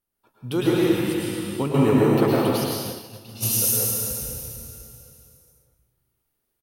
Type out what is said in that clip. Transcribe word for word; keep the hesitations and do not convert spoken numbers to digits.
De l'église au numéro quarante-six.